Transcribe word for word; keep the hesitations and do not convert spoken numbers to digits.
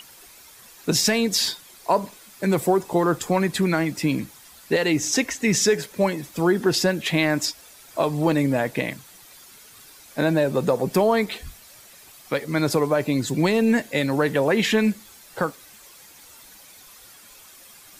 The Saints up in the fourth quarter, twenty-two nineteen. They had a sixty-six point three percent chance of winning that game. And then they had the double doink. Minnesota Vikings win in regulation. Kirk